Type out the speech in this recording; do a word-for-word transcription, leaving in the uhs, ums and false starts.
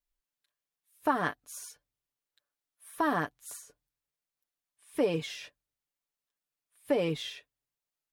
fats, fats, fish, fish.